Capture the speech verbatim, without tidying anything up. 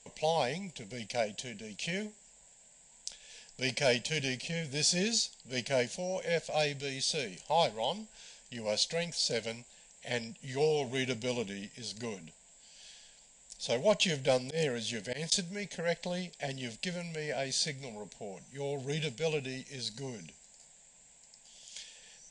applying to V K two D Q. V K two D Q, this is V K four F A B C. Hi Ron, you are strength seven and your readability is good. So what you've done there is you've answered me correctly and you've given me a signal report. Your readability is good.